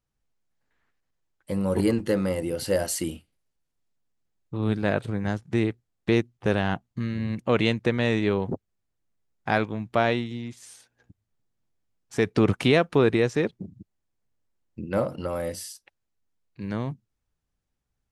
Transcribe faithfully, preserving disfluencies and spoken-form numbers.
En Oriente Medio, o sea, sí. Uy, las ruinas de Petra. Mm, Oriente Medio. ¿Algún país? ¿Se Turquía podría ser? No, no es. No.